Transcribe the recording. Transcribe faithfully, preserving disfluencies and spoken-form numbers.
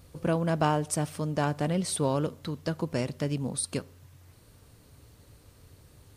sopra una balza affondata nel suolo tutta coperta di muschio.